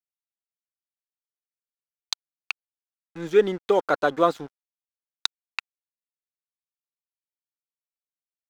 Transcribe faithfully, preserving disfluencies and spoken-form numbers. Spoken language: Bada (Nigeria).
Nzue nin to kata juang su